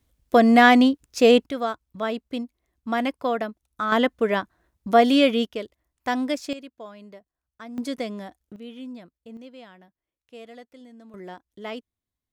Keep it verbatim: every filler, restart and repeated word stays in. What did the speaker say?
Ponnani, Chettuva, Vypin, Manakkodam, Alappuzha, Valiyazheekal, Thangassery point, Anchuthengu, വിഴിഞ്ഞം എന്നിവയാണ് കേരളത്തിൽ നിന്നുമുള്ള ലൈറ്റ്